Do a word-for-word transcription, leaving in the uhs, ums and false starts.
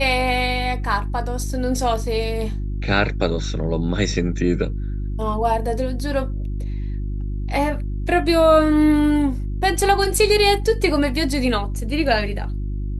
E Carpathos, non so se... Carpathos non l'ho mai sentito. No, guarda, te lo giuro, è proprio... mm, penso lo consiglierei a tutti come viaggio di nozze, ti dico la verità.